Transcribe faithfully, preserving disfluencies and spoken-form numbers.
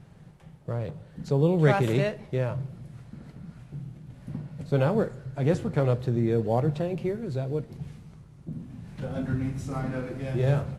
Right. It's a little rickety. It. Yeah. So now we're, I guess we're coming up to the uh, water tank here. Is that what? The underneath side of it, yeah. Yeah.